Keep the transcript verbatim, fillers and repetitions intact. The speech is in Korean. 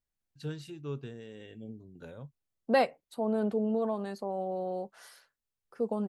전시도 되는 건가요? 네, 저는 동물원에서 그건